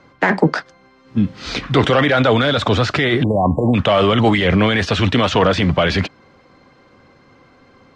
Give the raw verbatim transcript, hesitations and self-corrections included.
Tacuca. Doctora Miranda, una de las cosas que le han preguntado al gobierno en estas últimas horas, y me parece que